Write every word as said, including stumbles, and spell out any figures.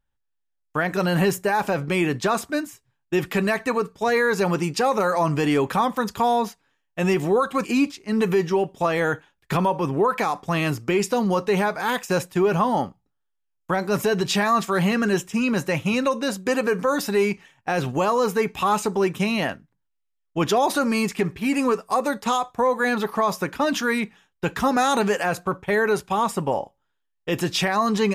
Franklin and his staff have made adjustments. They've connected with players and with each other on video conference calls, and they've worked with each individual player to come up with workout plans based on what they have access to at home. Franklin said the challenge for him and his team is to handle this bit of adversity as well as they possibly can, which also means competing with other top programs across the country to come out of it as prepared as possible. It's a challenging